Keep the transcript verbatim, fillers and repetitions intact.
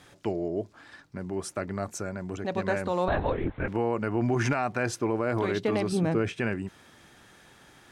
to, nebo stagnace, nebo řekněme... Nebo té stolové hory. Nebo, nebo možná té stolové hory, to ještě, to, zase, to ještě nevím.